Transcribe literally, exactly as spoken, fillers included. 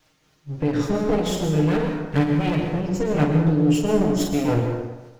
Bejota instrumenak handiak biltzen lagundu duzuen guztioi.